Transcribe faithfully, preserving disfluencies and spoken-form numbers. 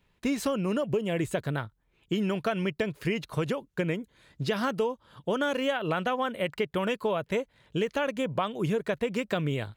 ᱛᱤᱥ ᱦᱚᱸ ᱱᱩᱱᱟᱹᱜ ᱵᱟᱹᱧ ᱟᱹᱲᱤᱥ ᱟᱠᱟᱱᱟ ! ᱤᱧ ᱱᱚᱝᱠᱟᱱ ᱢᱤᱫᱴᱟᱝ ᱯᱷᱨᱤᱡᱽ ᱠᱷᱚᱡᱚᱜ ᱠᱟᱹᱱᱟᱹᱧ ᱡᱟᱦᱟᱸ ᱫᱚ ᱚᱱᱟ ᱨᱮᱭᱟᱜ ᱞᱟᱸᱫᱟᱣᱟᱱ ᱮᱴᱠᱮᱴᱚᱬᱮ ᱠᱚ ᱟᱛᱮ ᱞᱮᱛᱟᱲ ᱜᱮ ᱵᱟᱝ ᱩᱭᱦᱟᱹᱨ ᱠᱟᱛᱮ ᱜᱮ ᱠᱟᱹᱢᱤᱭᱟ ᱾